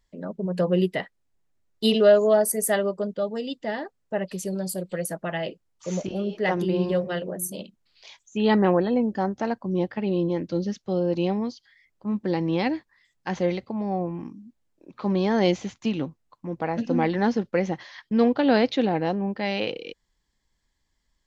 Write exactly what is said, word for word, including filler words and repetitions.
¿no? Como tu abuelita. Y luego haces algo con tu abuelita para que sea una sorpresa para él, como un Sí, platillo o algo también. así. Sí, a mi abuela le encanta la comida caribeña, entonces podríamos como planear hacerle como comida de ese estilo, como para Ujú. tomarle una sorpresa. Nunca lo he hecho, la verdad, nunca he